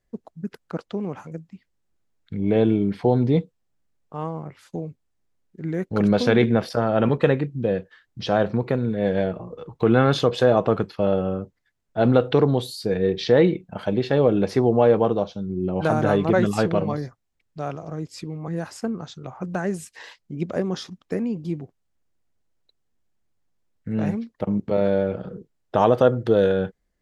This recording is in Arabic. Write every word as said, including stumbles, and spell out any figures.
كوباية الكرتون والحاجات دي. اللي هي الفوم دي. اه الفوم، اللي هي الكرتون والمشاريب دي. نفسها انا ممكن اجيب. مش عارف، ممكن آه، كلنا نشرب شاي اعتقد، فاملى الترمس آه، شاي، اخليه شاي ولا اسيبه ميه برضه عشان لو لا حد لا، انا هيجيب من رأيي تسيبه الهايبر مثلا. مية. لا لا، رأيي تسيبه مية احسن، عشان لو حد عايز يجيب اي مشروب تاني يجيبه. امم فاهم. طب آه، تعالى طيب.